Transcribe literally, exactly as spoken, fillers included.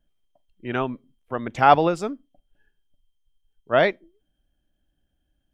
you know, from metabolism, right?